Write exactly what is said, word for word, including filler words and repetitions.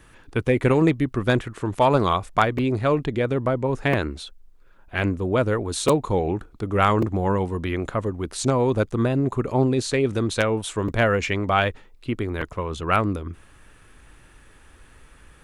that they could only be prevented from falling off by being held together by both hands. And the weather was so cold, the ground moreover being covered with snow, that the men could only save themselves from perishing by keeping their clothes around them.